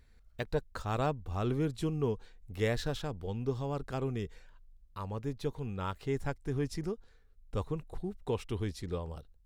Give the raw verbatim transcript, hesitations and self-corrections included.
একটা খারাপ ভাল্ভের জন্য গ্যাস আসা বন্ধ হওয়ার কারণে আমাদের যখন না খেয়ে থাকতে হয়েছিল তখন খুব কষ্ট হয়েছিল আমার।